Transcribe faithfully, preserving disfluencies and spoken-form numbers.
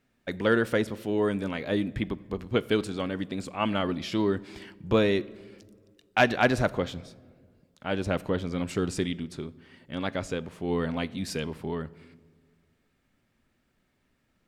like blurred her face before, and then like I, people put filters on everything, so I'm not really sure. But I, I just have questions. I just have questions, and I'm sure the city do too. And like I said before, and like you said before,